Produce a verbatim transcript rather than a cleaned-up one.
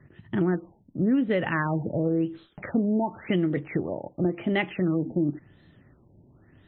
And let's use it as a connection ritual and a connection routine.